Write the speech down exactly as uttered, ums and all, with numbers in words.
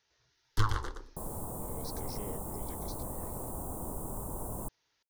расскажи о городе костроме